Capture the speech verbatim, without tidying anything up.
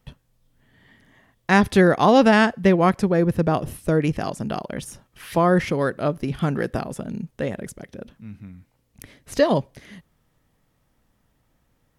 After all of that, they walked away with about thirty thousand dollars, far short of the one hundred thousand dollars they had expected. Mm-hmm. Still,